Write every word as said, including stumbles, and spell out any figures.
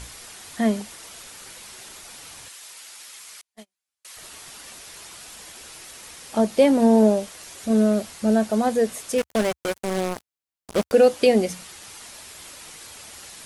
はい。はい。あ、でも、その、まあ、なんかまず土こねて、その、お黒って言うんです